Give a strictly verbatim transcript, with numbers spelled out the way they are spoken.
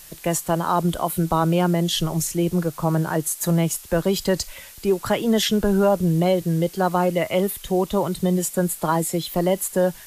Mit gestern Abend offenbar mehr Menschen ums Leben gekommen als zunächst berichtet. Die ukrainischen Behörden melden mittlerweile elf Tote und mindestens dreißig Verletzte.